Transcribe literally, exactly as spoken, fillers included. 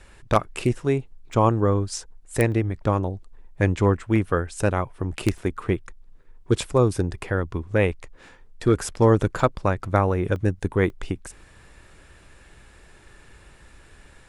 Doc Keithley, John Rose, Sandy McDonald, and George Weaver set out from Keithley Creek, which flows into Caribou Lake, to explore the cup-like valley amid the Great Peaks.